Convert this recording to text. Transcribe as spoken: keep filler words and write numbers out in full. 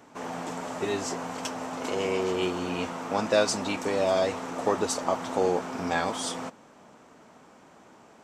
It is a one thousand D P I cordless optical mouse.